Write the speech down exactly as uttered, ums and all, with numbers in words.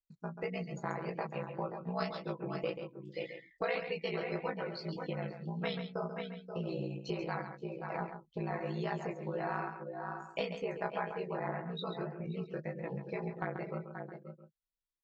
bastante necesaria también por nuestro criterio. Por el criterio que, bueno, si en algún momento eh, llega, llega que la I A se pueda en cierta parte igualar a nosotros, pues listo, tendremos que buscar de